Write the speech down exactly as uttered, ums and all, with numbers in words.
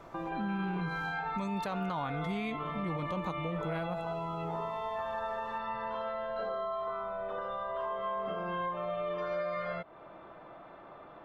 อืมมึงจำหนอนที่อยู่บนต้นผักบุ้งกูได้ปะ